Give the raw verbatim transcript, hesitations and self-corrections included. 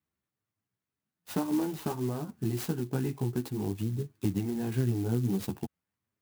Farman Farma laissa le palais complètement vide et déménagea les meubles dans sa propriété.